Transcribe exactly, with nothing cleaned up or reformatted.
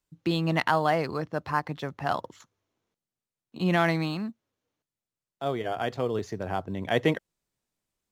being in L A with a package of pills. You know what I mean? Oh, yeah, I totally see that happening. I think